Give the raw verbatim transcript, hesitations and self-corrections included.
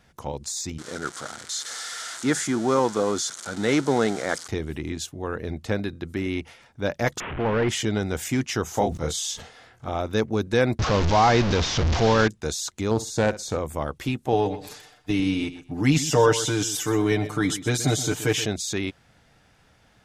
called C Enterprise. If you will, those enabling activities were intended to be the exploration and the future focus uh, that would then provide the support, the skill sets of our people, the resources through increased business efficiency